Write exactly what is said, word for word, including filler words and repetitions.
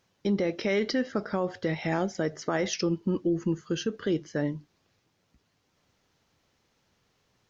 In der Kälte verkauft der Herr seit zwei Stunden ofenfrische Brezeln.